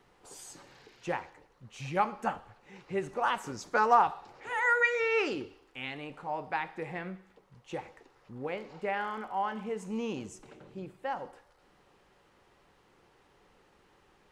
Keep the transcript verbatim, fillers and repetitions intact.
Jack jumped up. His glasses fell off. Harry! Annie called back to him. Jack went down on his knees. He felt